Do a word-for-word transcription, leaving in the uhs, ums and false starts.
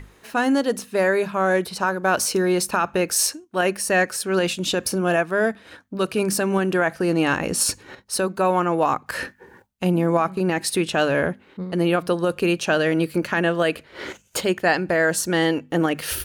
I find that it's very hard to talk about serious topics like sex, relationships, and whatever, looking someone directly in the eyes. So go on a walk and you're walking next to each other, mm-hmm. and then you don't have to look at each other, and you can kind of like take that embarrassment and like f-